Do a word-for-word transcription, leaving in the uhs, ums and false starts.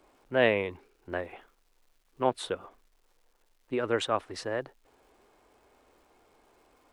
Nay, nay, not so, the other softly said.